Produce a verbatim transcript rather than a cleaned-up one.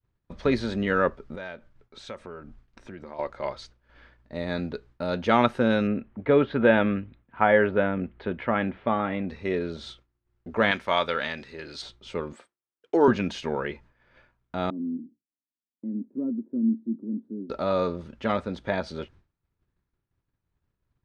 places in Europe that suffered through the Holocaust. And uh, Jonathan goes to them, hires them to try and find his grandfather and his sort of origin story. Um, and throughout the filming sequences of Jonathan's past as a